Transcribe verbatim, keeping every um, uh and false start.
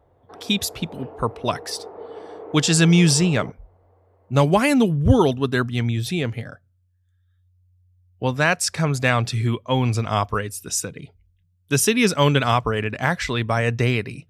keeps people perplexed, which is a museum. Now, why in the world would there be a museum here? Well, that comes down to who owns and operates the city. The city is owned and operated actually by a deity.